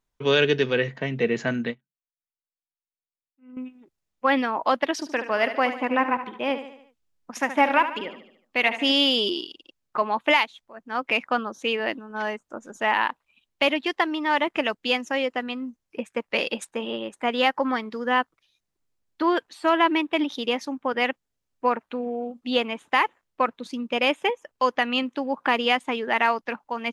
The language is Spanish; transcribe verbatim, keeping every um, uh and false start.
Poder que te parezca interesante. Mm, Bueno, otro superpoder puede ser la rapidez, o sea, ser rápido, pero así como Flash, pues, ¿no? Que es conocido en uno de estos, o sea, pero yo también ahora que lo pienso, yo también este, pe- este, estaría como en duda, ¿tú solamente elegirías un poder por tu bienestar, por tus intereses, o también tú buscarías ayudar a otros con